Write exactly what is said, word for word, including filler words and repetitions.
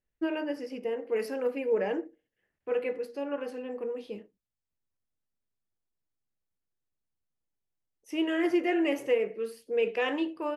No los necesitan, por eso no figuran, porque pues todo lo resuelven con magia. Sí, no necesitan este, pues mecánicos